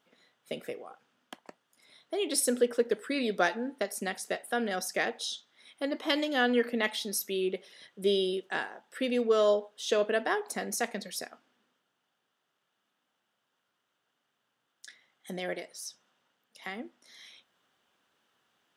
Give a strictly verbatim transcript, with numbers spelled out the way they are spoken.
think they want. Then you just simply click the preview button that's next to that thumbnail sketch, and depending on your connection speed, the uh, preview will show up in about ten seconds or so. And there it is. Okay.